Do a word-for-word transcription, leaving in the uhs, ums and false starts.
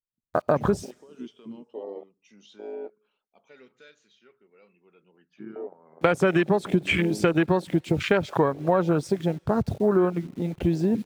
A Tu après ferais c quoi justement quand tu sais après l'hôtel, c'est sûr que voilà, au niveau de la nourriture, heu, Bah, ça dépend ce que tu ça dépend ce que tu recherches, quoi. Moi, je sais que j'aime pas trop le all inclusive.